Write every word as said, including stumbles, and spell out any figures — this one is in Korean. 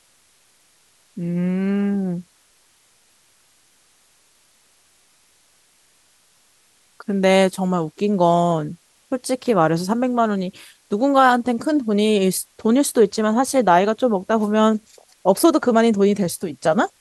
음, 근데 정말 웃긴 건 솔직히 말해서 삼백만 원이 누군가한텐 큰 돈이, 돈일 수도 있지만 사실 나이가 좀 먹다 보면 없어도 그만인 돈이 될 수도 있잖아?